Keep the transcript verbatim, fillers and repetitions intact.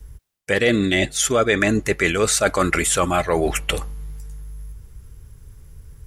Perenne, suavemente pelosa con rizoma robusto.